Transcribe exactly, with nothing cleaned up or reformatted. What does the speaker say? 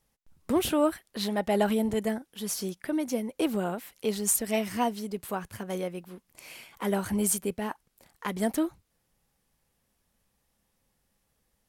Bonjour, je m'appelle Lauriane Dedin, je suis comédienne et voix off et je serais ravie de pouvoir travailler avec vous. Alors n'hésitez pas, à bientôt!